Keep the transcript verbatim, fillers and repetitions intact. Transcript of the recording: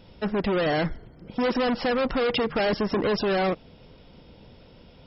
Literaire. He has won several poetry prizes in Israel